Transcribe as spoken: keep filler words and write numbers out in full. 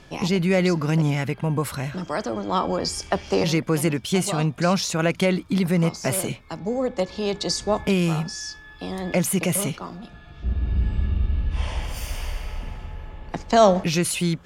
J'ai dû aller au grenier avec mon beau-frère. J'ai posé le pied sur une planche sur laquelle il venait de passer. Et elle s'est cassée. Je suis